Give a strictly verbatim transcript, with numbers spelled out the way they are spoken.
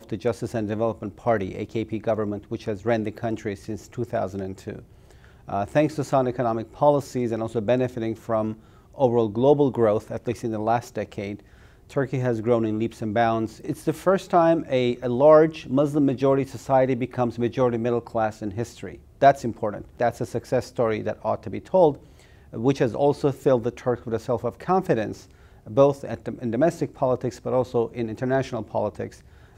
the Justice and Development Party, A K P government, which has run the country since two thousand two. Uh, thanks to sound economic policies and also benefiting from overall global growth, at least in the last decade, Turkey has grown in leaps and bounds. It's the first time a, a large Muslim majority society becomes majority middle class in history. That's important. That's a success story that ought to be told, which has also filled the Turks with a self of confidence, both at the, in domestic politics but also in international politics,